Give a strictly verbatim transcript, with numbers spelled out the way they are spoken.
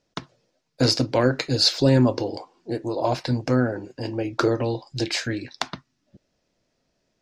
As the bark is flammable, it will often burn and may girdle the tree.